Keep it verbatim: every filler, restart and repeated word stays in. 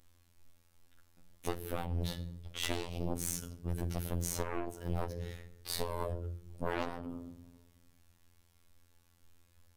different chains with different sounds in it to run